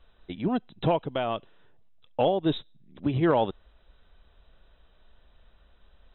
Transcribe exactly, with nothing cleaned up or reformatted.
You want to talk about all this? We hear all the